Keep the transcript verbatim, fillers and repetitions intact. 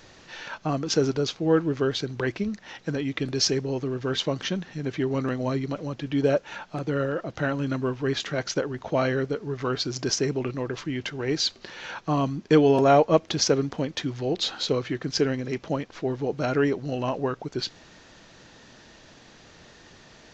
Um, it says it does forward, reverse, and braking, and that you can disable the reverse function. And if you're wondering why you might want to do that, uh, there are apparently a number of racetracks that require that reverse is disabled in order for you to race. Um, it will allow up to seven point two volts, so if you're considering an eight point four volt battery, it will not work with this